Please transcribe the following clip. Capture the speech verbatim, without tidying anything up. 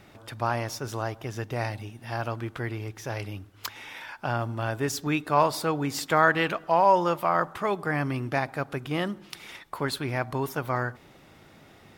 Tobias is like as a daddy. That'll be pretty exciting. Um, uh, this week also we started all of our programming back up again. Of course, we have both of our